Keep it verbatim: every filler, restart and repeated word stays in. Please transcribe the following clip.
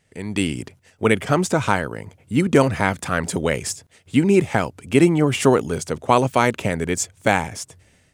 Indeed. When it comes to hiring, you don't have time to waste. You need help getting your short list of qualified candidates fast.